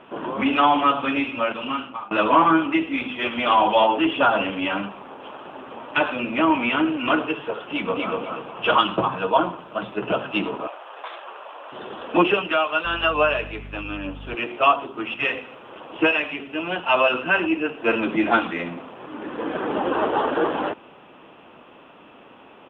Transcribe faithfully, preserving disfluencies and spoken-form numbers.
می نامد کنید مردمان پهلوان دی پیشه می آواز شهر میان از دنیا میان مرد سختی بود جهان پهلوان مست رختی بود مشم جاغلانه ورا گفتم سوری ساعت کشته سر گفتم اول کار گیدست گرم پیرهن دیم